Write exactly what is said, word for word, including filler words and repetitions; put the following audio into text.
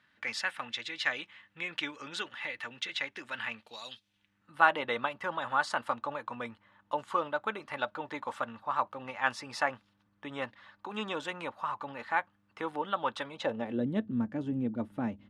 cảnh sát phòng cháy chữa cháy nghiên cứu ứng dụng hệ thống chữa cháy tự vận hành của ông. Và để đẩy mạnh thương mại hóa sản phẩm công nghệ của mình, ông Phương đã quyết định thành lập công ty cổ phần khoa học công nghệ An Sinh Xanh. Tuy nhiên, cũng như nhiều doanh nghiệp khoa học công nghệ khác, thiếu vốn là một trong những trở ngại lớn nhất mà các doanh nghiệp gặp phải